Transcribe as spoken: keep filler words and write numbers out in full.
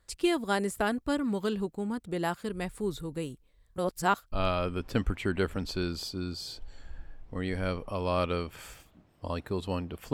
कि अफ़गानिस्तान पर मुग़ल हुकूमत बिलाखिर महफूज हो गई। Uh, the temperature differences is where you have a lot of molecules wanting to fly.